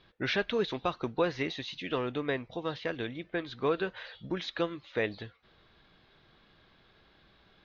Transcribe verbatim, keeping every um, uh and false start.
Le château et son parc boisé se situent dans le domaine provincial de Lippensgoed-Bulskampveld.